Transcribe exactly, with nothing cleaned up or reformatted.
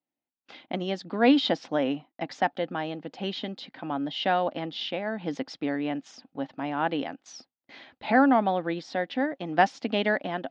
And he has graciously accepted my invitation to come on the show and share his experience with my audience. Paranormal researcher, investigator, and